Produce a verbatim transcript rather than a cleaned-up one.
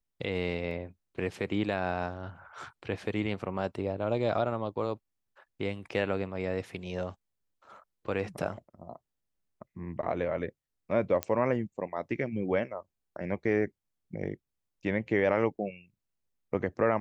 Eh, preferí la, preferí la informática. La verdad que ahora no me acuerdo bien qué era lo que me había definido por esta. Ah, vale, vale. No, de todas formas, la informática es muy buena. Hay no que eh, tienen que ver algo con lo que es